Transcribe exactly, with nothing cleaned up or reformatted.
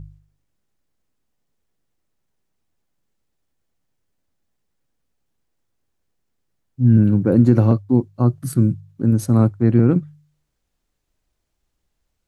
Hmm, bence de haklı, haklısın. Ben de sana hak veriyorum.